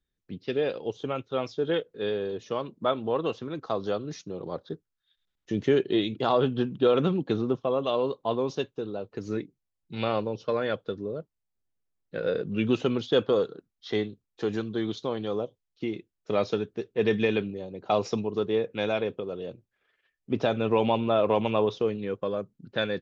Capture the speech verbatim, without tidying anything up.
Bir kere Osimhen transferi e, şu an ben bu arada Osimhen'in kalacağını düşünüyorum artık. Çünkü e, abi dün gördün mü kızını falan anons, anons ettirdiler. Kızı anons falan yaptırdılar. E, duygu sömürüsü yapıyor. Şeyin çocuğun duygusunu oynuyorlar ki transfer ede- edebilelim diye yani. Kalsın burada diye neler yapıyorlar yani. Bir tane romanla roman havası oynuyor falan. Bir tane